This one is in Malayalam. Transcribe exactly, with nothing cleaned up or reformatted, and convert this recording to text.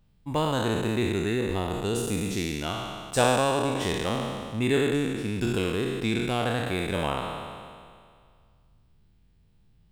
ഭാഗത്ത് സ്ഥിതി ചെയ്യുന്ന ചമ്പാവതി ക്ഷേത്രം നിരവധി ഹിന്ദുക്കളുടെ തീർത്ഥാടന കേന്ദ്രമാണ്.